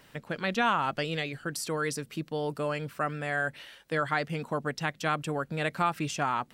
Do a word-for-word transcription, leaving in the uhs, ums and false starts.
I quit my job. You know, you heard stories of people going from their their high-paying corporate tech job to working at a coffee shop